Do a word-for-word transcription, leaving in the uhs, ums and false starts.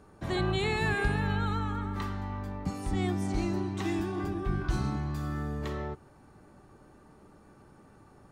Then you seems you too.